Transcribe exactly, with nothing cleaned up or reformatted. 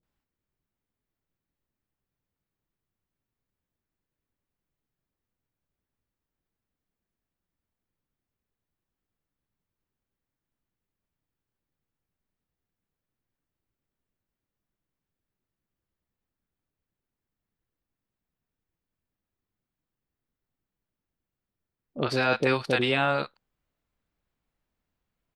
O sea, ¿te gustaría,